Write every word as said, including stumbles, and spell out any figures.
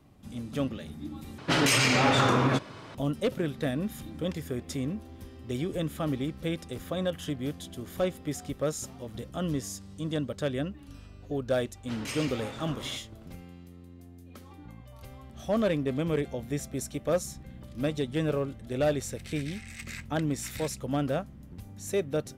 in Jonglei. On April tenth, twenty thirteen, the U N family paid a final tribute to five peacekeepers of the UNMISS Indian Battalion who died in Jonglei ambush. Honoring the memory of these peacekeepers, Major General Delali Sakei, UNMISS Force Commander, said that